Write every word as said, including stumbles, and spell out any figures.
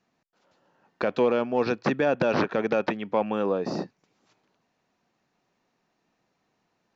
которая может тебя даже когда ты не помылась